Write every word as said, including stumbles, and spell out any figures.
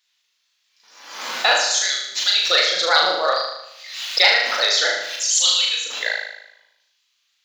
That's true. Many glaciers around the world, getting glacier slowly disappear.